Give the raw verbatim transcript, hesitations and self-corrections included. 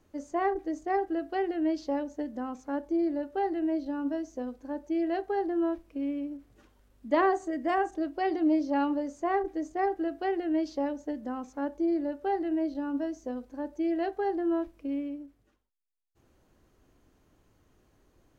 Le sable, le sable, le poil de mes cheveux se dansera-t-il, le poil de mes jambes sautera-t-il, le poil de mon cul. Danse, danse, le poil de mes jambes saute, saute, le poil de mes cheveux se dansera-t-il, le poil de mes jambes sautera-t-il, le poil de mon cul.